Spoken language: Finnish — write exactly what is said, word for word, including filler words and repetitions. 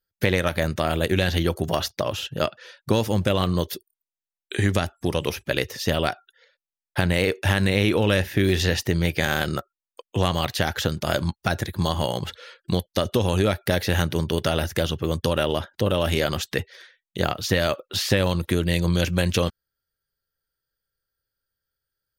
pelirakentajalle yleensä joku vastaus. Ja Goff on pelannut hyvät pudotuspelit. Siellä hän ei, hän ei ole fyysisesti mikään Lamar Jackson tai Patrick Mahomes, mutta tuohon hyökkäykseen hän tuntuu tällä hetkellä sopivan todella, todella hienosti. Ja se, se on kyllä niin kuin myös Ben Johnson